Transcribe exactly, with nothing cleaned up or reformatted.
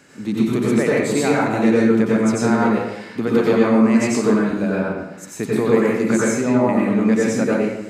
di tutto il rispetto, sia a livello internazionale, dove troviamo UNESCO nel settore educazione, nell'università